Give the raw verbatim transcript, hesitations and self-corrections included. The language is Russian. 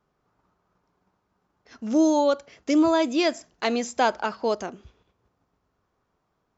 вот ты молодец амистад охота